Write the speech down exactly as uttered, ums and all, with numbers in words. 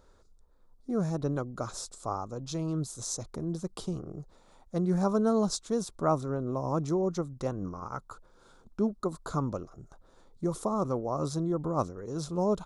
You had an august father, James the Second, the king, and you have an illustrious brother-in-law, George of Denmark, Duke of Cumberland. Your father was, and your brother is, Lord